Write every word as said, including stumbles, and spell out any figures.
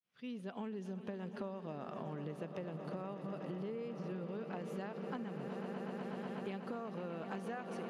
Prise, on les appelle encore, on les appelle encore les heureux hasards en amour. Et encore, euh, hasard, c'est